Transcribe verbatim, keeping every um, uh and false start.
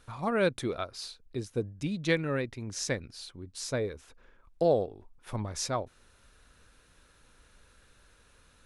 Horror to us is the degenerating sense which saith, all for myself.